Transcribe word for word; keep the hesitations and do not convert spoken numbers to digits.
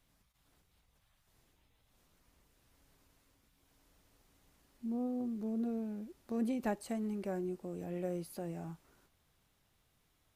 뭐, 문을, 문이 닫혀 있는 게 아니고 열려 있어요.